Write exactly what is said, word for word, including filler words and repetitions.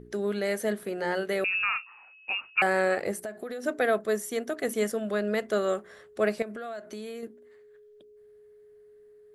tú lees el final de... Está, está curioso, pero pues siento que sí es un buen método. Por ejemplo, a ti,